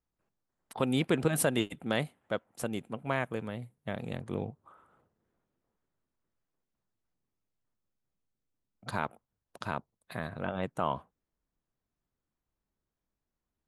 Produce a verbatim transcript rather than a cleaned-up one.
คนนี้เป็นเพื่อนสนิทไหมแบบสนิทมากๆเลยไหมอยากอยากรู้ครับครับอ่าแล้วไงต่อ